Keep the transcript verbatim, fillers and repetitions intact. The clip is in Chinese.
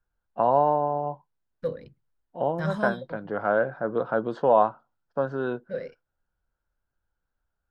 哦对，哦，那然后感感觉还还不还不错啊，算是对